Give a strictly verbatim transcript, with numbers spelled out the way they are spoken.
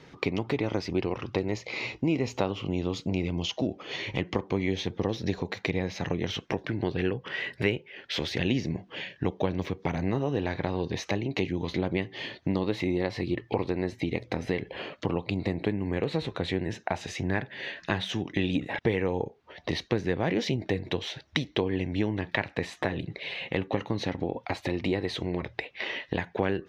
que no quería recibir órdenes ni de Estados Unidos ni de Moscú. El propio Joseph Broz dijo que quería desarrollar su propio modelo de socialismo, lo cual no fue para nada del agrado de Stalin que Yugoslavia no decidiera seguir órdenes directas de él, por lo que intentó en numerosas ocasiones asesinar a su líder. Pero después de varios intentos, Tito le envió una carta a Stalin, el cual conservó hasta el día de su muerte, la cual